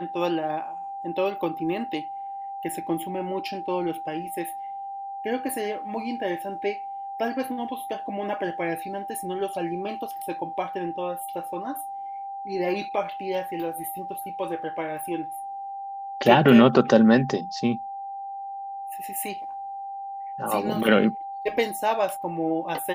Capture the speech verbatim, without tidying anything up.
en, toda la, en todo el continente, que se consume mucho en todos los países. Creo que sería muy interesante, tal vez no buscar como una preparación antes, sino los alimentos que se comparten en todas estas zonas, y de ahí partir hacia los distintos tipos de preparaciones. Claro, no, totalmente, sí. Sí, sí, sí. Ah, sí, no bueno, sé, ¿qué pensabas como hacer